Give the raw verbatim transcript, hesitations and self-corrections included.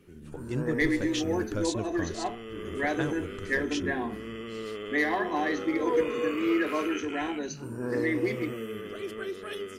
For inward perfection in the person of Christ, and for outward perfection. May our eyes be open to the need of others around us, and may we be... Praise, praise, praise.